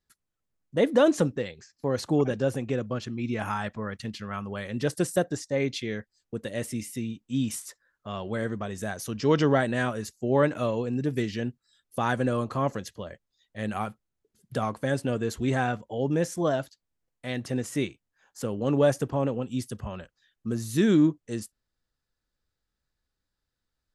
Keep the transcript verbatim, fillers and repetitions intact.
they've done some things for a school that doesn't get a bunch of media hype or attention around the way. And just to set the stage here with the S E C East, uh, where everybody's at. So Georgia right now is four and oh in the division, five and oh in conference play. And uh, Dog fans know this. We have Ole Miss left and Tennessee. So one West opponent, one East opponent. Mizzou is